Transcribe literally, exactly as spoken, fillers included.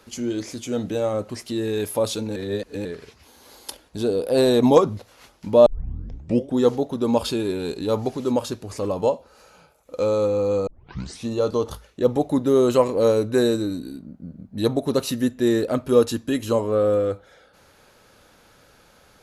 Tu, si tu aimes bien tout ce qui est fashion et, et, et mode, bah beaucoup, il y a beaucoup de marchés, il y a beaucoup de marchés pour ça là-bas. Euh, ce qu'il y a d'autres, il y a beaucoup de genre, euh, des, il y a beaucoup d'activités un peu atypiques, genre. euh,